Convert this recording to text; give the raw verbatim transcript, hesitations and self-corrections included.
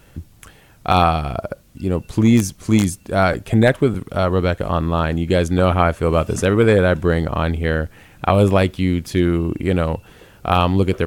uh, you know, please, please uh, connect with uh, Rebecca online. You guys know how I feel about this. Everybody that I bring on here, I always like you to, you know, um, look at their